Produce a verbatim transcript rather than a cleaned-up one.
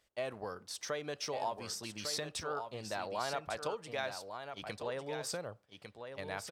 Edwards. Trey Mitchell, Edwards. obviously the Trey center Mitchell, obviously in that lineup. I told you guys, he can play a little center. He can play a little center. And after